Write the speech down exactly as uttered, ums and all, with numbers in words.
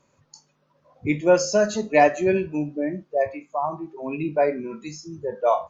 It was such a gradual movement that he found it only by noticing the dot.